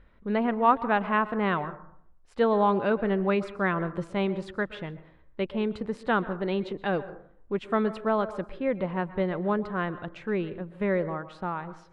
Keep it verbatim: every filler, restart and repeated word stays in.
When they had walked about half an hour, still along open and waste ground of the same description, they came to the stump of an ancient oak, which from its relics appeared to have been at one time a tree of very large size.